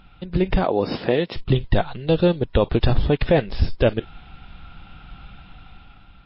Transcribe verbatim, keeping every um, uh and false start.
ein Blinker ausfällt, blinkt der andere mit doppelter Frequenz, damit